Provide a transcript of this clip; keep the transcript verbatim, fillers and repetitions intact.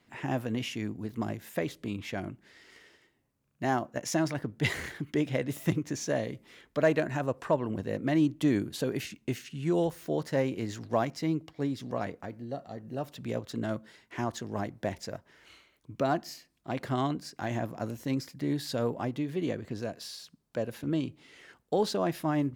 have an issue with my face being shown. Now, that sounds like a big, big-headed thing to say, but I don't have a problem with it. Many do. So if if your forte is writing, please write. I'd, lo- I'd love to be able to know how to write better. But I can't. I have other things to do, so I do video because that's better for me. Also, I find